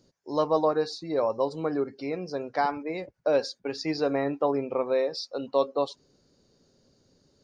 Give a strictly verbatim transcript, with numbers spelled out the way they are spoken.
La valoració dels mallorquins, en canvi, és precisament a l'inrevés en tots dos.